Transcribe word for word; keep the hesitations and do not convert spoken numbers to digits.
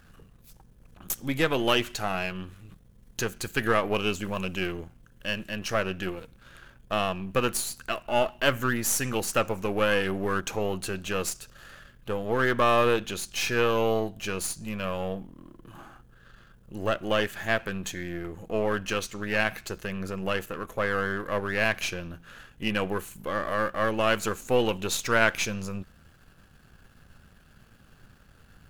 we give a lifetime to to figure out what it is we want to do and, and try to do it. Um, but it's all, every single step of the way we're told to just don't worry about it, just chill, just, you know, let life happen to you, or just react to things in life that require a, a reaction. You know, we're our our lives are full of distractions, and